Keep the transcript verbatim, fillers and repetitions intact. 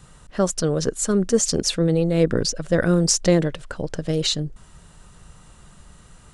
Helston was at some distance from any neighbors of their own standard of cultivation.